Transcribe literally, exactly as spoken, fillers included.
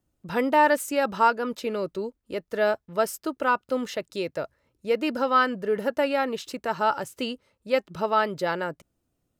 भण्डारस्य भागं चिनोतु यत्र वस्तु प्राप्तुं शक्येत, यदि भवान् दृढतया निश्चितः अस्ति यत् भवान् जानाति।